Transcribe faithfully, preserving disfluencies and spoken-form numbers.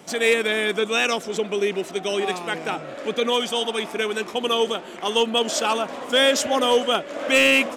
Here, the, the let-off was unbelievable for the goal, you'd expect that. But the noise all the way through, and then coming over, I love Mo Salah. First one over, big